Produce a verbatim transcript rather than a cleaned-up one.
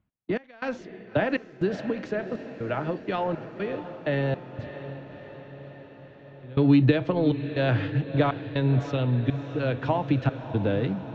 yeah, guys, that is this week's episode. I hope y'all enjoy it. And you know, we definitely uh, got in some good uh, coffee time today.